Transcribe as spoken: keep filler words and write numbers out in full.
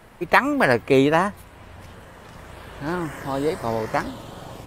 cái trắng mà là kỳ ta, hoa giấy màu trắng.